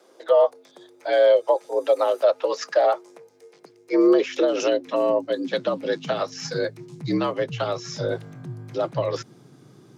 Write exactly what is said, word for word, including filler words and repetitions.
wokół Donalda Tuska i myślę, że to będzie dobry czas i nowy czas dla Polski.